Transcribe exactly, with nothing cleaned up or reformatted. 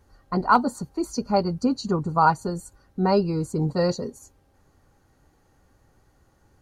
and other sophisticated digital devices may use inverters.